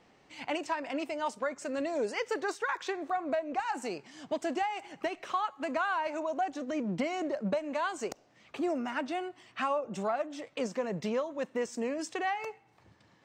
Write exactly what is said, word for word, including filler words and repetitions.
Anytime anything else breaks in the news, it's a distraction from Benghazi. Well, today they caught the guy who allegedly did Benghazi. Can you imagine how Drudge is going to deal with this news today?